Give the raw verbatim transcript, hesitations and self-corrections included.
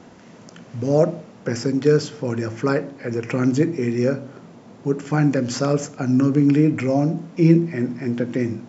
Bored passengers for their flight at the transit area would find themselves unknowingly drawn in and entertained.